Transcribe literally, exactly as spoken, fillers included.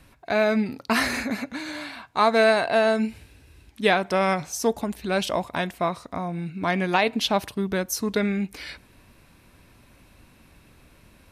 Ähm, aber ähm, ja, da so kommt vielleicht auch einfach ähm, meine Leidenschaft rüber zu dem